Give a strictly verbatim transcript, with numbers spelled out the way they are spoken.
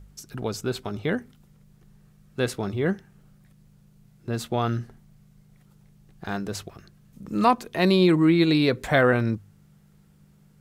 it was this one here, this one here, this one, and this one. Not any really apparent